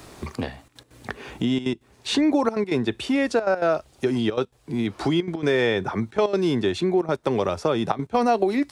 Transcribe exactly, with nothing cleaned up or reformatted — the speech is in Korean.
네. 이 신고를 한 게 이제 피해자 이, 여, 이 부인분의 남편이 이제 신고를 했던 거라서 이 남편하고 일,